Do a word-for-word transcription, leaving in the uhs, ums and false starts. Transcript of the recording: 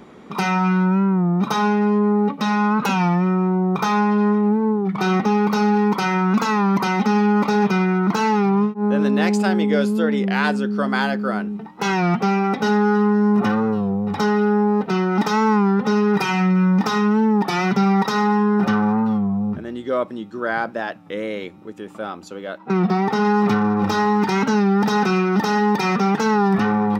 Then the next time he goes third, he adds a chromatic run. And then you go up and you grab that A with your thumb. So we got...